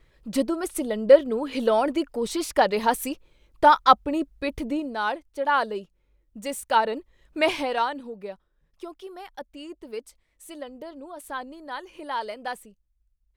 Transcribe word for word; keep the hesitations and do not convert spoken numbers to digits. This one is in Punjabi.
ਜਦੋਂ ਮੈਂ ਸਿਲੰਡਰ ਨੂੰ ਹਿਲਾਉਣ ਦੀ ਕੋਸ਼ਿਸ਼ ਕਰ ਰਿਹਾ ਸੀ ਤਾਂ ਆਪਣੀ ਪਿੱਠ ਦੀ ਨਾੜ ਚੜ੍ਹਾ ਲਈ, ਜਿਸ ਕਾਰਨ ਮੈਂ ਹੈਰਾਨ ਹੋ ਗਿਆ ਕਿਉਂਕਿ ਮੈਂ ਅਤੀਤ ਵਿੱਚ ਸਿਲੰਡਰ ਨੂੰ ਆਸਾਨੀ ਨਾਲ ਹਿਲਾ ਲੈਂਦਾ ਸੀ।